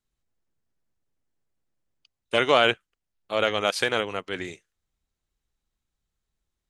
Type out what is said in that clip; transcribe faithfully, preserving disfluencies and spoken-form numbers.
Tal cual. Ahora con la cena alguna peli.